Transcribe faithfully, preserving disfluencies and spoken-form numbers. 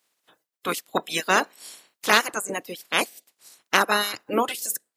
durchprobiere. Klar hat er sie natürlich recht, aber nur durch das